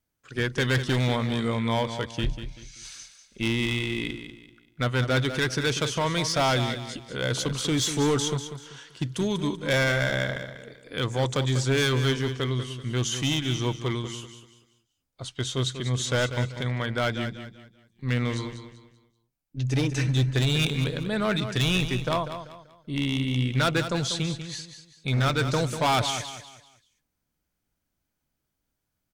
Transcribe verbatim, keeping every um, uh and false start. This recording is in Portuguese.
Porque teve aqui um amigo nosso aqui e, na verdade, eu queria que você deixasse uma mensagem que, é, sobre o seu esforço, que tudo, é, eu volto a dizer, eu vejo pelos meus filhos ou pelos as pessoas que nos cercam, que têm uma idade menos de trinta, de trinta, menor de trinta e tal, e nada é tão simples e nada é tão fácil.